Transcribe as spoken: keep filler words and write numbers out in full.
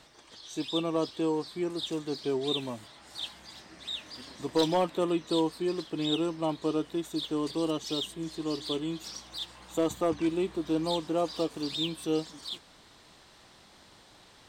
și până la Teofil cel de pe urmă. După moartea lui Teofil, prin râvna împărătesei Teodora și a Sfinților Părinți, s-a stabilit de nou dreapta credință